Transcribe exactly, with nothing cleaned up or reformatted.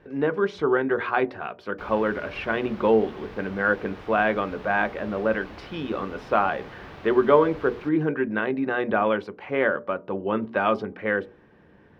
Never Surrender high tops are colored a shiny gold with an American flag on the back and the letter T on the side. They were going for three hundred ninety-nine dollars a pair, but the one thousand pairs